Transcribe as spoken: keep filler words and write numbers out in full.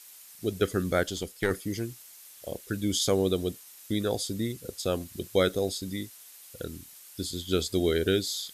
with different batches of CareFusion. Uh, produce some of them with green L C D and some with white L C D, and this is just the way it is.